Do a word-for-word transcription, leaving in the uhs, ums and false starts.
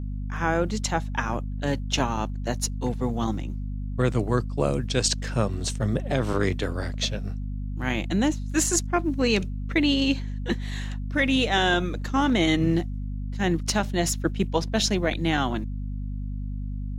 how to tough out a job that's overwhelming. Where the workload just comes from every direction. Right. And this this is probably a pretty pretty um, common kind of toughness for people, especially right now. And